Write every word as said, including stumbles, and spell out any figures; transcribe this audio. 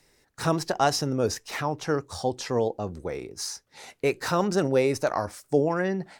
comes to us in the most countercultural of ways. It comes in ways that are foreign